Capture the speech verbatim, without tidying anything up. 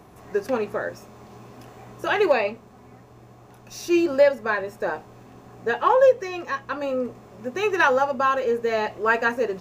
the twenty-first. So anyway, she lives by this stuff. The only thing, I, I mean, the thing that I love about it is that, like I said,